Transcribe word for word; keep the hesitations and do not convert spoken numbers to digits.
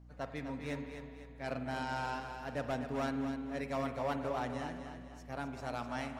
Tapi mungkin karena ada bantuan dari kawan-kawan doanya, sekarang bisa ramai.